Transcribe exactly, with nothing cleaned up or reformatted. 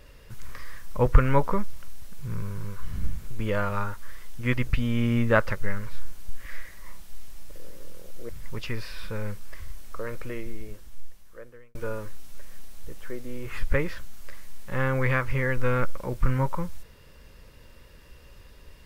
OpenMoko um, via U D P Datagrams, which is uh, currently rendering the, the three D space. And we have here the OpenMoko.